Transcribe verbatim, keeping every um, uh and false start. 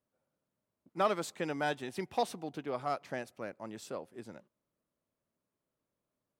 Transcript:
None of us can imagine. It's impossible to do a heart transplant on yourself, isn't it?